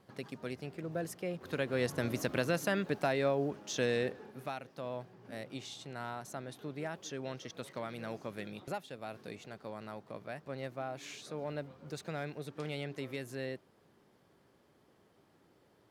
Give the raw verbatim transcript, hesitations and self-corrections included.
Etyki Politechniki Lubelskiej, którego jestem wiceprezesem. Pytają, czy warto iść na same studia, czy łączyć to z kołami naukowymi. Zawsze warto iść na koła naukowe, ponieważ są one doskonałym uzupełnieniem tej wiedzy